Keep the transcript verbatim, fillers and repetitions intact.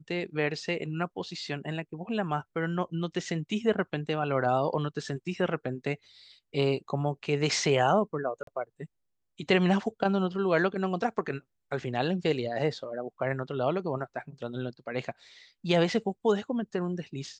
de verse en una posición en la que vos la amás, pero no, no te sentís de repente valorado o no te sentís de repente eh, como que deseado por la otra parte y terminás buscando en otro lugar lo que no encontrás, porque no- al final la infidelidad es eso, ahora buscar en otro lado lo que vos no estás encontrando en la- tu pareja. Y a veces vos podés cometer un desliz